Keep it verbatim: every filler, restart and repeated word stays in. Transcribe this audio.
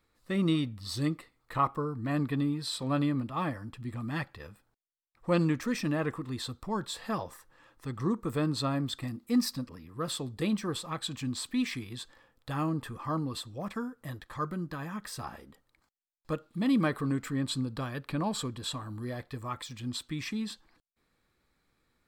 They need zinc, copper, manganese, selenium, and iron to become active. When nutrition adequately supports health, the group of enzymes can instantly wrestle dangerous oxygen species down to harmless water and carbon dioxide. But many micronutrients in the diet can also disarm reactive oxygen species.